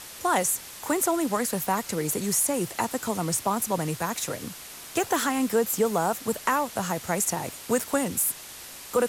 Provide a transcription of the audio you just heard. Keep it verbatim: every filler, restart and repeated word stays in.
Plus, Quince only works with factories that use safe, ethical, and responsible manufacturing. Get the high-end goods you'll love without the high price tag with Quince. Go to